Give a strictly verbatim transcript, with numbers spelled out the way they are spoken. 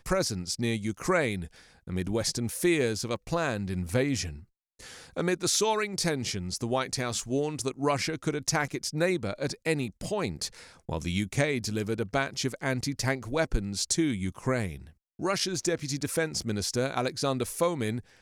presence near Ukraine, amid Western fears of a planned invasion. Amid the soaring tensions, the White House warned that Russia could attack its neighbour at any point, while the U K delivered a batch of anti-tank weapons to Ukraine. Russia's Deputy Defence Minister Alexander Fomin